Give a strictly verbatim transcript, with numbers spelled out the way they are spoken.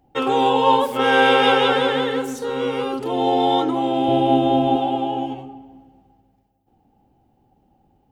Confesse ton nom.